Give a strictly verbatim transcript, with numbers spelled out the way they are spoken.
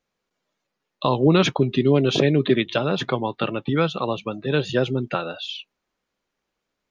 Algunes continuen essent utilitzades com a alternatives a les banderes ja esmentades.